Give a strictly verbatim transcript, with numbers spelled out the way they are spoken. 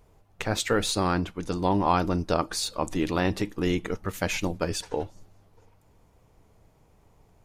Castro signed with the Long Island Ducks of the Atlantic League of Professional Baseball.